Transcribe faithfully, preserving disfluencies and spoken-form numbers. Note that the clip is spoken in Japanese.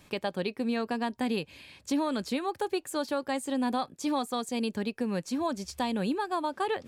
けた取り組みを伺ったり、地方の注目トピックスを紹介するなど、地方創生に取り組む地方自治体の今がわかる